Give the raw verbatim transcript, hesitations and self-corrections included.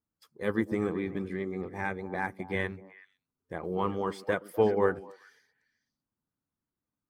everything that we've been dreaming of having back again, that one more step forward.